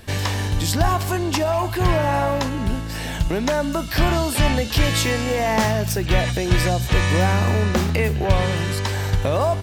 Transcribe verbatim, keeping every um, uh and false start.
Just laugh and joke around. Remember cuddles in the kitchen, yeah, to get things off the ground. It was up